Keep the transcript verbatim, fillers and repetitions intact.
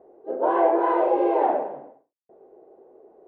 The fire right here!